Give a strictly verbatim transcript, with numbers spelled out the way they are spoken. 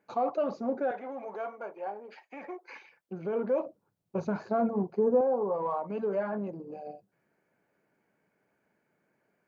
خلطة بس ممكن أجيبه مجمد يعني البرجر، بسخنه كده وأعمله يعني ال-